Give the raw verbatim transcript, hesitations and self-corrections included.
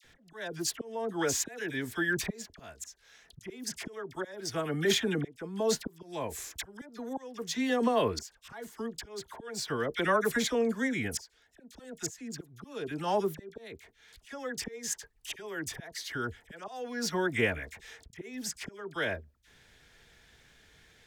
bread that's no longer a sedative for your taste buds. Dave's Killer Bread is on a mission to make the most of the loaf, to rid the world of G M Os, high fructose corn syrup, and artificial ingredients, and plant the seeds of good in all that they bake. Killer taste, killer texture, and always organic. Dave's Killer Bread.